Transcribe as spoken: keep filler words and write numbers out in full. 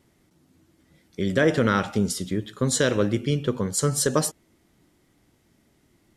Il Dayton Art Institute conserva il dipinto con "San Sebastiano".